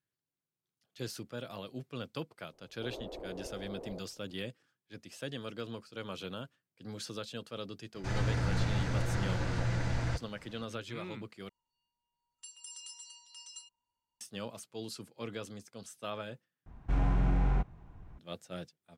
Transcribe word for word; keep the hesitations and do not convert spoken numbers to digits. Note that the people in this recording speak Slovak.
čo je super, ale úplne topka, tá čerešnička, kde sa vieme tým dostať je, že tých sedem orgazmov, ktoré má žena, keď muž sa začne otvárať do tejto úrovne, začne hýbať s ňou. Znamená, keď ona zažíva mm. hlboký orgazm s ňou a spolu sú v orgazmickom stave dvadsať a